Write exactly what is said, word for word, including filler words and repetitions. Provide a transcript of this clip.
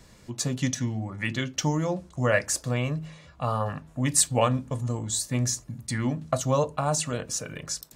We'll take you to a video tutorial where I explain um, which one of those things do, as well as render settings.